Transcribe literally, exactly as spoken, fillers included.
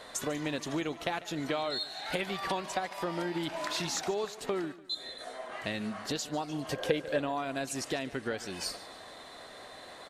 Three minutes, Whittle, catch and go. Heavy contact from Moody. She scores two. And just one to keep an eye on as this game progresses.